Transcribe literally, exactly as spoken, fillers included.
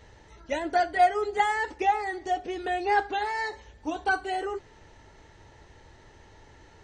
Cantaterun jap canta pimengapa kota terun